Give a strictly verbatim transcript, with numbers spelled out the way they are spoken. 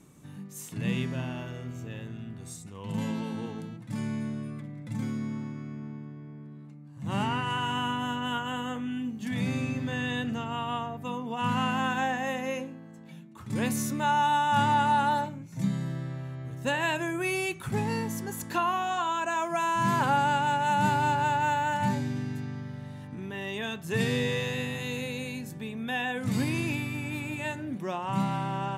sleigh bells in the snow. I'm dreaming of a white Christmas, with every Christmas card I write. May your days be merry and bright.